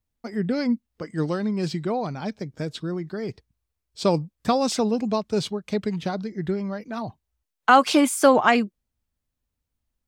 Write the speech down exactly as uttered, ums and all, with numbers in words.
what you're doing, but you're learning as you go. And I think that's really great. So tell us a little about this work keeping job that you're doing right now. Okay, so I